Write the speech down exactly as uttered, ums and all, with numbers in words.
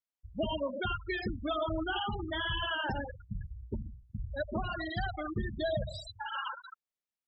Wanna rock and roll all night and party every day.